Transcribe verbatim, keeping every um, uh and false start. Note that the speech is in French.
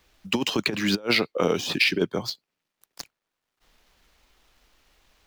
d'autres cas d'usage, heu, chez chez Vapers?